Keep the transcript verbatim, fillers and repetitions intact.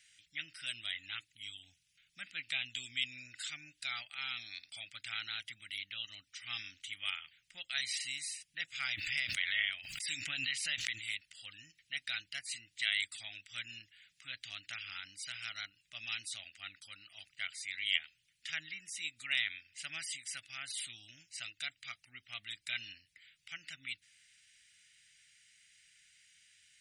ยังเคลื่อนไหวหนักอยู่มันเป็นการดูหมิ่นคำกล่าวอ้างของประธานาธิบดีโดนัลด์ทรัมป์ที่ว่าพวก ไอซิส ได้พ่ายแพ้ไปแล้วซึ่งเพิ่นได้ใช้เป็นเหตุผลในการตัดสินใจของเพิ่นเพื่อถอนทหารสหรัฐประมาณ สองพัน คนออกจากซีเรียท่านลินซีแกรมสมาชิกสภาสูงสังกัดพรรครีพับลิกันพันธมิตร